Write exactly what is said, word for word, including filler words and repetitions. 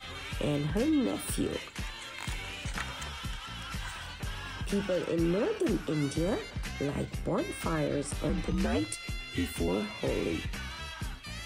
and her nephew. People in northern India light bonfires on the night before Holi.